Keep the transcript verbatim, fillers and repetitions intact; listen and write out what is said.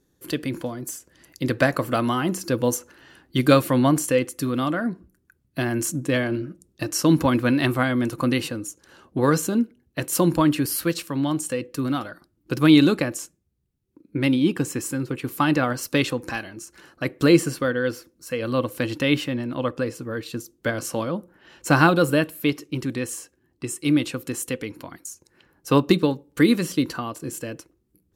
tipping points in the back of their mind. There was, you go from one state to another, and then at some point when environmental conditions worsen, at some point you switch from one state to another. But when you look at many ecosystems, what you find are spatial patterns, like places where there's, say, a lot of vegetation and other places where it's just bare soil. So how does that fit into this, this image of these tipping points? So what people previously thought is that